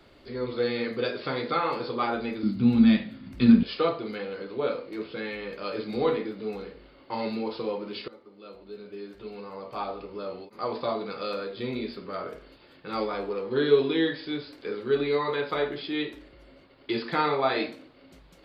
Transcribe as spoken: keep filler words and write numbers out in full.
You know what I'm saying? But at the same time, it's a lot of niggas doing that in a destructive manner as well. You know what I'm saying? Uh, it's more niggas doing it on more so of a destructive level than it is doing on a positive level. I was talking to uh, Genius about it, and I was like, with a real lyricist that's really on that type of shit, it's kind of like